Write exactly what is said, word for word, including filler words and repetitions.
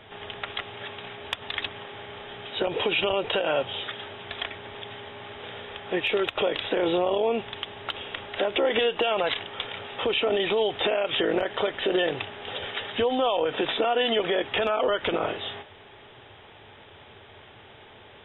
So I'm pushing on the tabs. Make sure it clicks. There's another one. After I get it down, I push on these little tabs here, and that clicks it in. You'll know. If it's not in, you'll get cannot recognize.